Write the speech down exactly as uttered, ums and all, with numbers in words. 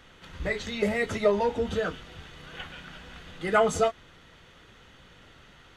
Make sure you head to your local gym. Get on something.